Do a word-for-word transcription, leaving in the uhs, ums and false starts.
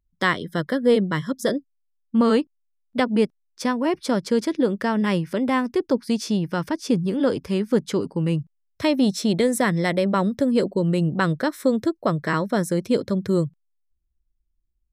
tải và các game bài hấp dẫn mới. Đặc biệt, trang web trò chơi chất lượng cao này vẫn đang tiếp tục duy trì và phát triển những lợi thế vượt trội của mình. Thay vì chỉ đơn giản là đánh bóng thương hiệu của mình bằng các phương thức quảng cáo và giới thiệu thông thường.